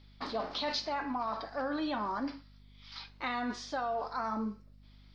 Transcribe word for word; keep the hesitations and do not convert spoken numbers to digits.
You'll catch that moth early on. And so um,